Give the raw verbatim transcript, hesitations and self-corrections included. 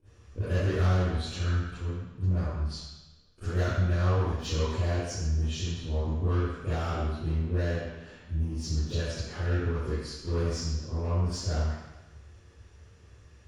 but every eye was turned toward the mountains, forgotten now with Joe Cats and missions while the Word of God was being read in these majestic hieroglyphics blazoned along the sky.